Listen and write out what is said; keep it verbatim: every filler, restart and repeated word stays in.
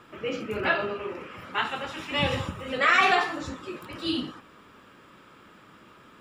বেশি দিও না বন্ধ করব। পাঁচ পাতা শুটকি নাই, নাই পাঁচ পাতা শুটকি কি